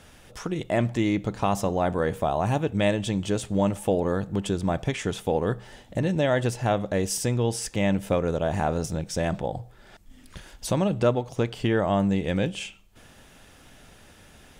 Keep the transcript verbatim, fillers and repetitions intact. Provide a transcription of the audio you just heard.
Pretty empty Picasa library file. I have it managing just one folder, which is my pictures folder, and in there I just have a single scan photo that I have as an example. So I'm going to double click here on the image,